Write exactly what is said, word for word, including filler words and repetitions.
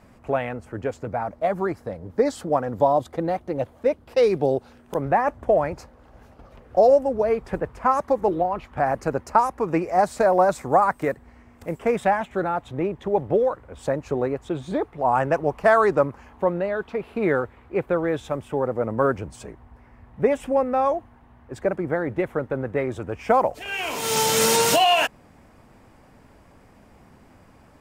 plans for just about everything. This one involves connecting a thick cable from that point all the way to the top of the launch pad, to the top of the S L S rocket, in case astronauts need to abort. Essentially, it's a zip line that will carry them from there to here if there is some sort of an emergency. This one, though, is going to be very different than the days of the shuttle. Two, one.